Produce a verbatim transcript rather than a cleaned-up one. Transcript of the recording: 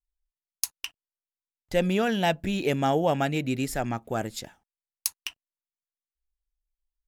Tem iolna pi e maua manie dirisa makwar cha.